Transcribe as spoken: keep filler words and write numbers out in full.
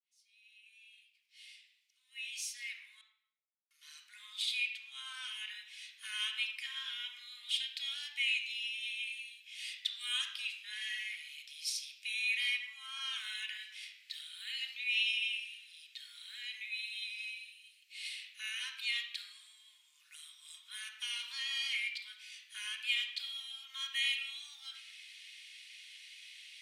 Oui, c'est moi, ma blanche étoile, avec amour je te bénis, toi qui fais dissiper les voiles de nuit, de nuit. À bientôt, l'aurore va paraître, à bientôt ma belle aurore.